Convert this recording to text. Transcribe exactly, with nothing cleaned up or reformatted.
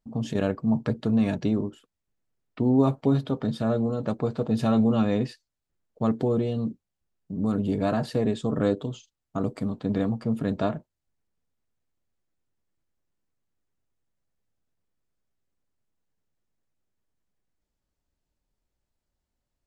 considerar como aspectos negativos. ¿Tú has puesto a pensar alguna, te has puesto a pensar alguna vez cuál podrían, bueno, llegar a ser esos retos a los que nos tendríamos que enfrentar?